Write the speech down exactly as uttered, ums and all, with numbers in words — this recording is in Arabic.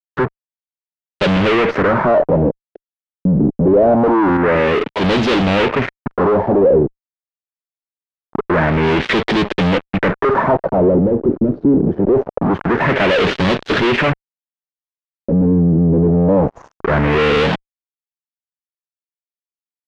هو بصراحة يعني بيعمل كوميديا المواقف بطريقة حلوة قوي. يعني فكرة ان انت بتضحك على الموقف نفسه، مش بتضحك مش بتضحك على افيهات سخيفة من من الناس. يعني